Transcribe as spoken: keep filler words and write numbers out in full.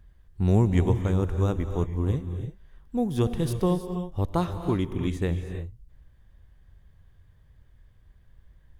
মোৰ ব্যৱসায়ত হোৱা বিপদবোৰে মোক যথেষ্ট হতাশ কৰি তুলিছে।